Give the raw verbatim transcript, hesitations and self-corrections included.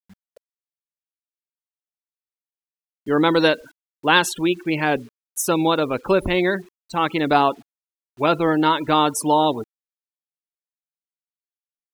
You remember that last week we had somewhat of a cliffhanger talking about whether or not God's law was